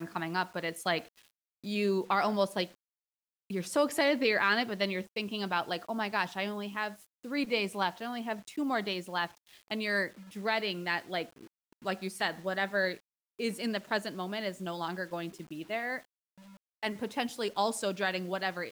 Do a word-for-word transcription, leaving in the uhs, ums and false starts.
coming up, but it's like you are almost like you're so excited that you're on it, but then you're thinking about like, oh my gosh, I only have three days left. I only have two more days left. And you're dreading that, like, like you said, whatever is in the present moment is no longer going to be there. And potentially also dreading whatever